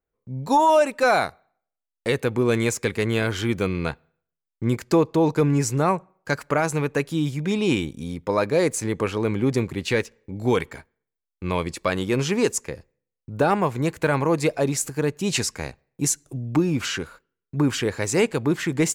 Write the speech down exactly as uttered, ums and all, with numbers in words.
Горько!» Это было несколько неожиданно. Никто толком не знал, как праздновать такие юбилеи, и полагается ли пожилым людям кричать «Горько». Но ведь пани Янжвецкая, дама в некотором роде аристократическая, из бывших, бывшая хозяйка бывшей гостиницы,